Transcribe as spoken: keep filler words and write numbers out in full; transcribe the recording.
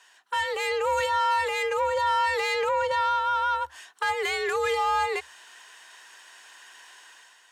Alleluia, alleluia, alleluia, alleluia.